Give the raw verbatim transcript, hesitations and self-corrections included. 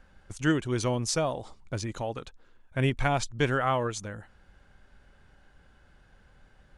withdrew to his own cell, as he called it, and he passed bitter hours there.